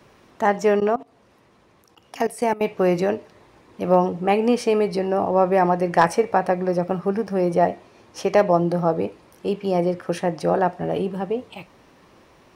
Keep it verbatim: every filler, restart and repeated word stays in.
তার জন্য ক্যালসিয়ামের প্রয়োজন এবং ম্যাগনেসিয়ামের জন্য অভাবে আমাদের গাছের পাতাগুলো যখন হলুদ হয়ে যায় সেটা বন্ধ হবে। এই পেঁয়াজের খোসার জল আপনারা এইভাবে এক